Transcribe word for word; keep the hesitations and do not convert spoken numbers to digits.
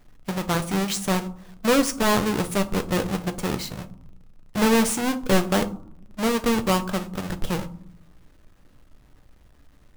and the Vizier son most gladly accepted their invitation, and they received a noble welcome from the king.